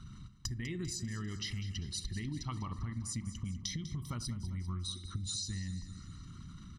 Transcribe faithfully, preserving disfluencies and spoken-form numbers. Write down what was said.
Today, the scenario changes. Today, we talk about a pregnancy between two professing believers who sin